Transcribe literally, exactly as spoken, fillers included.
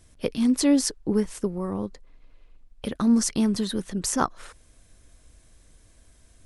It answers with the world. It almost answers with himself.